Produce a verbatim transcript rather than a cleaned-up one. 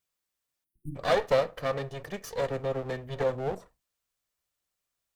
Im Alter kamen die Kriegserinnerungen wieder hoch.